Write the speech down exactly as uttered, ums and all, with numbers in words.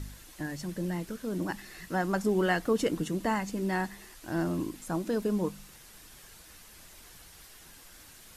uh, trong tương lai tốt hơn, đúng không ạ? Và mặc dù là câu chuyện của chúng ta trên uh, uh, sóng vê o vê một